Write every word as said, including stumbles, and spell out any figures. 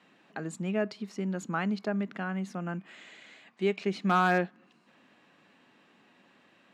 alles negativ sehen, das meine ich damit gar nicht, sondern wirklich mal